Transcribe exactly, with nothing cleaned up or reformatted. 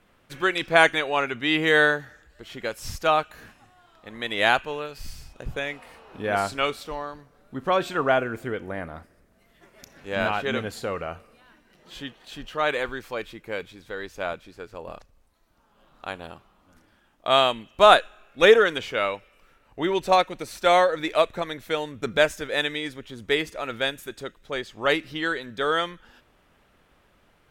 Brittany Packnett wanted to be here, but she got stuck in Minneapolis, I think. Yeah. In a snowstorm. We probably should have routed her through Atlanta. Yeah. Not she Minnesota. A, she she tried every flight she could. She's very sad. She says hello. I know. Um, but later in the show, we will talk with the star of the upcoming film, The Best of Enemies, which is based on events that took place right here in Durham.